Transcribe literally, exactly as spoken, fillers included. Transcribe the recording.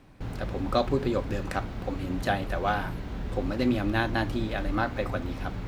แต่ผมก็พูดประโยคเดิมครับผมเห็นใจแต่ว่าผมไม่ได้มีอำนาจหน้าที่อะไรมากไปกว่านี้ครับ